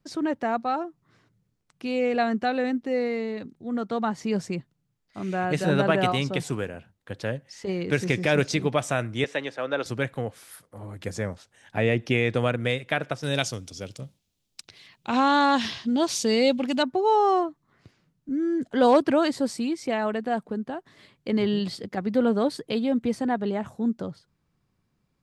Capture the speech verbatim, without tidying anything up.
es una etapa que lamentablemente uno toma sí o sí. Onda, Es de una andar etapa de que tienen que baboso. superar, ¿cachai? Sí, Pero es sí, que el sí, sí, cabro chico sí. pasan diez años a onda, lo superas como, "Uf, oh, ¿qué hacemos? Ahí hay que tomar me- cartas en el asunto, ¿cierto? Ah, no sé, porque tampoco... mm, lo otro, eso sí, si ahora te das cuenta, en Ujú. el s- capítulo dos ellos empiezan a pelear juntos.